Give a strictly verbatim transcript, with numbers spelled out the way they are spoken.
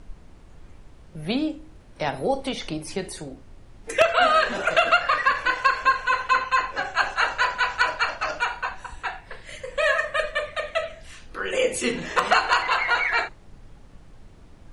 Wie erotisch geht's hier zu? Blödsinn!